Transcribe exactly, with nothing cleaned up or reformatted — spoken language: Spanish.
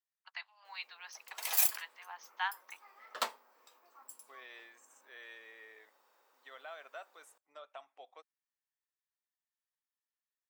muy duro, así que me sorprende bastante. Pues eh, yo la verdad pues no tampoco